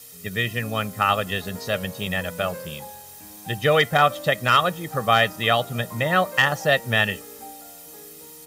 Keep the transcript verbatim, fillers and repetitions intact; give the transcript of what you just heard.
Division one colleges, and seventeen N F L teams. The Joey Pouch technology provides the ultimate mail asset management.